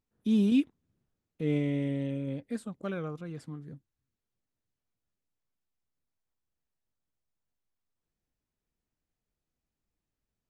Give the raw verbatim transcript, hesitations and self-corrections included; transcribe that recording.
Y eh, eso, ¿cuál era la otra? Ya se me olvidó.